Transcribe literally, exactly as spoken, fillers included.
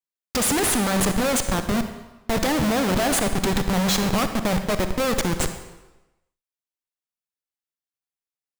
Dismissing my supposed partner, I don't know what else I could do to punish him or prevent further cruelties.